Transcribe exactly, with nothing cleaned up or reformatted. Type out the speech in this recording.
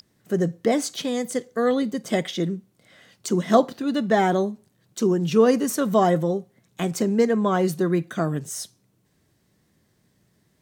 for the best chance at early detection, to help through the battle, to enjoy the survival, and to minimize the recurrence.